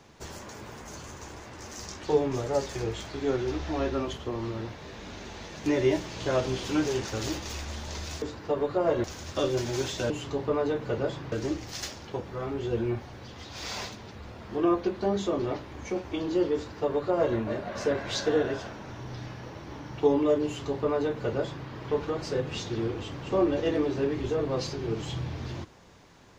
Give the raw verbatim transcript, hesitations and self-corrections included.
Tohumları atıyoruz. Bu gördüğünüz maydanoz tohumları. Nereye? Kağıdın üstüne değil tabii. Tabaka halinde az önce gösterdim. Su kapanacak kadar dedim toprağın üzerine. Bunu attıktan sonra çok ince bir tabaka halinde serpiştirerek tohumların su kapanacak kadar toprak serpiştiriyoruz. Sonra elimizle bir güzel bastırıyoruz.